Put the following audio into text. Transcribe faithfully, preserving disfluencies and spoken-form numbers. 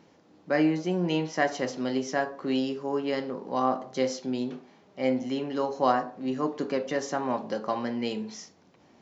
By using Names such as Melissa Kwee Ho Yen Wah Jesmine and Lim Loh Huat We Hope to capture Some of The Common Names